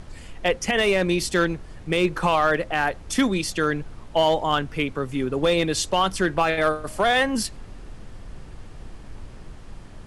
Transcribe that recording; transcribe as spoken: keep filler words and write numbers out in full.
at ten a.m. Eastern, main card at two Eastern, all on pay-per-view. The weigh-in is sponsored by our friends